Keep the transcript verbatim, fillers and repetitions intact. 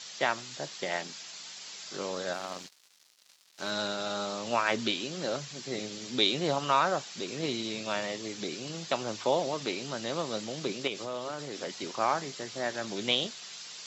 trăm Tháp Chàm, rồi uh, uh, ngoài biển nữa thì biển thì không nói rồi, biển thì ngoài này thì biển trong thành phố không có biển, mà nếu mà mình muốn biển đẹp hơn á, thì phải chịu khó đi xa xa ra Mũi Né.